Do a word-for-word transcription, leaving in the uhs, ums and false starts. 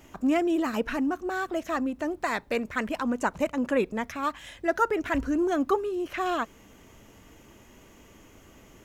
เนี่ยมีหลายพันธุ์มากๆเลยค่ะมีตั้งแต่เป็นพันธุ์ที่เอามาจากประเทศอังกฤษนะคะแล้วก็เป็นพันธุ์พื้นเมืองก็มีค่ะ